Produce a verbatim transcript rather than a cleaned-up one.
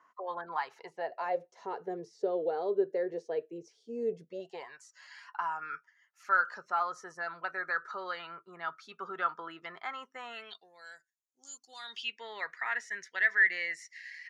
goal in life, is that I've taught them so well that they're just like these huge beacons um, for Catholicism, whether they're pulling, you know, people who don't believe in anything or lukewarm people or Protestants, whatever it is.